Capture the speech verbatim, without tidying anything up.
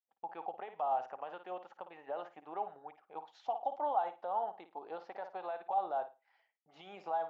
porque eu comprei básica, mas eu tenho outras camisas delas que duram muito. Eu só compro lá, então, tipo, eu sei que as coisas lá é de qualidade. Jeans lá